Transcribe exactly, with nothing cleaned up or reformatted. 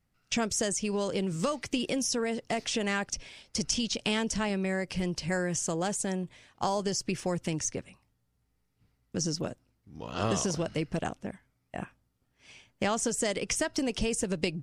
Trump says he will invoke the Insurrection Act to teach anti-American terrorists a lesson. All this before Thanksgiving. This is what, wow. This is what they put out there. Yeah. They also said, except in the case of a big